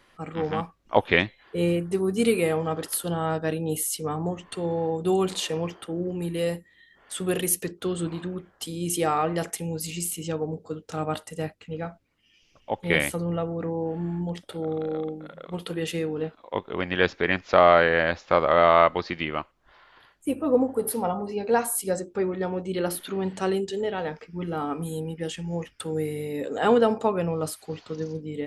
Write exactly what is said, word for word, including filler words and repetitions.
a Mhm. Roma. Ok. E devo dire che è una persona carinissima, molto dolce, molto umile, super rispettoso di tutti, sia gli altri musicisti sia comunque tutta la parte tecnica. Ok. E è stato un lavoro molto, molto piacevole. Ok, quindi l'esperienza è stata positiva. Sì, poi comunque insomma la musica classica, se poi vogliamo dire la strumentale in generale, anche quella mi, mi piace molto e è da un po' che non l'ascolto, devo dire.